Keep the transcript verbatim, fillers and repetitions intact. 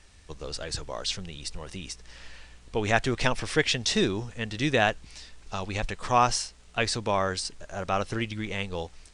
of those isobars from the east-northeast. But we have to account for friction too, and to do that uh, we have to cross isobars at about a thirty degree angle